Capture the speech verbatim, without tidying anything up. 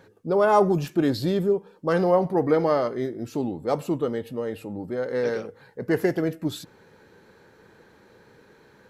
Não é algo desprezível, mas não é um problema insolúvel. Absolutamente não é insolúvel. É, é, é perfeitamente possível.